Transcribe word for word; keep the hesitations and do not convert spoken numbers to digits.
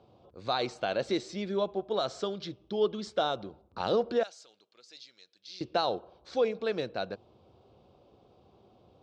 vai estar acessível à população de todo o estado. A ampliação do procedimento digital foi implementada